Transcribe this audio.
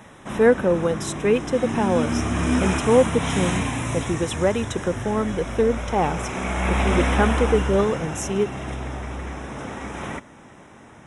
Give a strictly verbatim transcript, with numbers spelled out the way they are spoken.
Ferko went straight to the palace and told the king that he was ready to perform the third task if he would come to the hill and see it